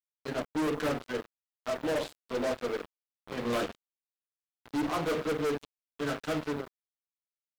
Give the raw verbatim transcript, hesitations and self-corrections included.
in a poor country have lost the lottery in life. The underprivileged in a country that